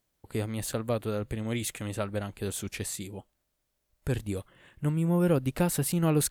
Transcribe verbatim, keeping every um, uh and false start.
che mi ha salvato dal primo rischio mi salverà anche dal successivo. Per Dio, non mi muoverò di casa sino allo